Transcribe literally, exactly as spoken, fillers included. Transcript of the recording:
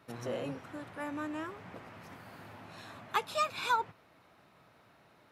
to include Grandma now? I can't help